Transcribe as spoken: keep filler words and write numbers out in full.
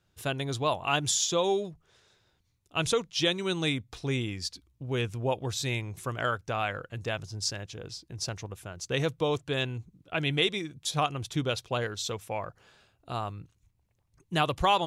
defending as well. I'm so I'm so genuinely pleased with what we're seeing from Eric Dyer and Davinson Sanchez in central defense. They have both been, I mean, maybe Tottenham's two best players so far. Um, now, the problem